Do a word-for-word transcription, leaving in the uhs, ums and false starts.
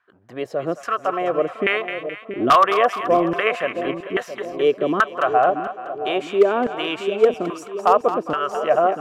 द्विसहस्रतमे वर्षे Laureus foundation इत्यस्य एकमात्रः एशिया देशीय संस्थापक सदस्यः